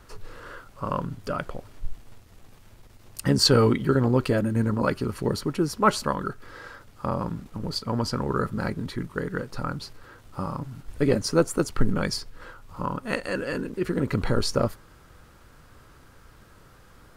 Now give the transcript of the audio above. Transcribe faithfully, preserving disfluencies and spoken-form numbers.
um, dipole. And so you're going to look at an intermolecular force, which is much stronger, um, almost almost an order of magnitude greater at times. Um, again, so that's that's pretty nice. Uh, and, and if you're going to compare stuff,